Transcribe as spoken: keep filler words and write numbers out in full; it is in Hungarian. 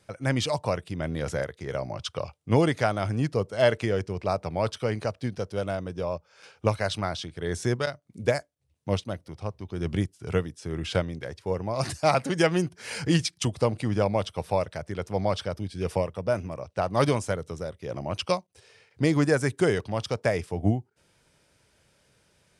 nem is akar kimenni az erkére a macska. Nórikánál, ha nyitott erkélyajtót lát a macska, inkább tüntetően elmegy a lakás másik részébe, de most megtudhattuk, hogy a brit rövidszőrű sem mindegyforma. Tehát ugye mint, így csuktam ki ugye a macska farkát, illetve a macskát úgy, hogy a farka bent maradt. Tehát nagyon szeret az erkélyen a macska. Még ugye ez egy kölyök macska, tejfogú.